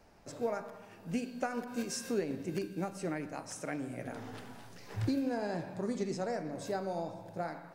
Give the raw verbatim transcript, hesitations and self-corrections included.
Scuola di tanti studenti di nazionalità straniera. In provincia di Salerno siamo tra